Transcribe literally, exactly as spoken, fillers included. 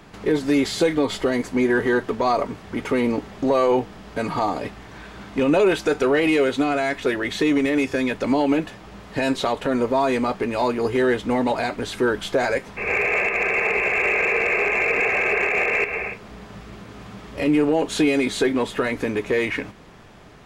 is the signal strength meter here at the bottom between low and high. You'll notice that the radio is not actually receiving anything at the moment, hence I'll turn the volume up and all you'll hear is normal atmospheric static. And you won't see any signal strength indication.